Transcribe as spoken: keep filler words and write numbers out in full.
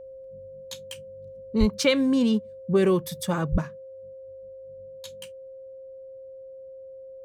Nche mmiri nwere ọtụtụ agba.